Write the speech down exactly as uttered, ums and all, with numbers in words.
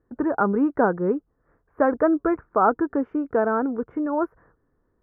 اوترٕ امریکہ گٔیہِ سڑکن پٮ۪ٹھ فاقہٕ کشی کران وٕچھِنۍ اوس